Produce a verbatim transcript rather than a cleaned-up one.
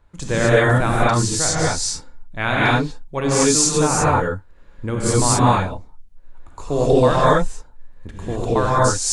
There found distress, and, what is, what is still sadder, no, no smile, a cold hearth, and cold hearts.